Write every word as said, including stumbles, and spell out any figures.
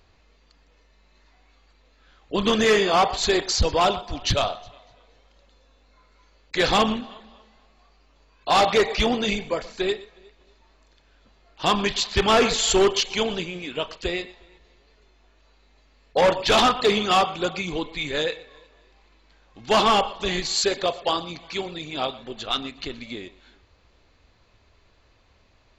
उन्होंने आपसे एक सवाल पूछा कि हम आगे क्यों नहीं बढ़ते, हम इज्तिमाई सोच क्यों नहीं रखते, और जहां कहीं आग लगी होती है वहां अपने हिस्से का पानी क्यों नहीं आग बुझाने के लिए